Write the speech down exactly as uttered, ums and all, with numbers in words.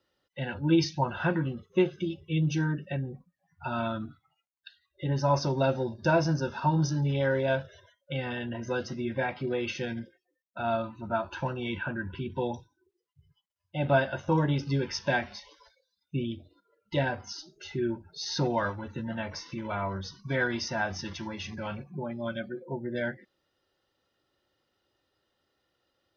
and at least one hundred fifty injured, and um, it has also leveled dozens of homes in the area and has led to the evacuation of about twenty-eight hundred people. And but authorities do expect the deaths to soar within the next few hours. Very sad situation going going on over, over there.